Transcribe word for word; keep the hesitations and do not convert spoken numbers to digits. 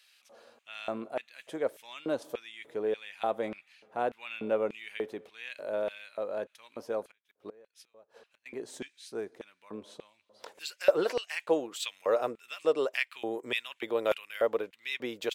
Um, I, I took a fondness for the ukulele, having had one and never knew how to play it. Uh, I, I taught myself how to play it, so I think it suits the kind of Burns song. There's a little echo somewhere, and that little echo may not be going out on air, but it may be just